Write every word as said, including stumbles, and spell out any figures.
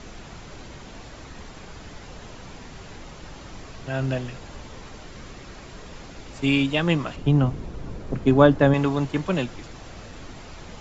Ándale. Sí, ya me imagino. Porque igual también hubo un tiempo en el que